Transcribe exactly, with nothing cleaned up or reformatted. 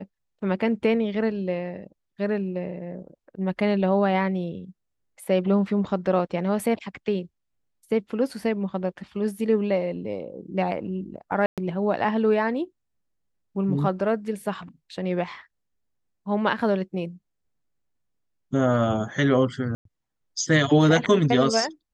في مكان تاني غير ال غير ال المكان اللي هو يعني سايب لهم فيه مخدرات. يعني هو سايب حاجتين، سايب فلوس وسايب مخدرات. الفلوس دي لولا- ل- ل- لقرايب اللي هو لأهله يعني، مم. والمخدرات دي لصاحبه عشان يبيعها. هم أخدوا الاتنين. آه حلو أوي الفيلم ده. بس هو في ده آخر كوميدي الفيلم بقى، أصلا.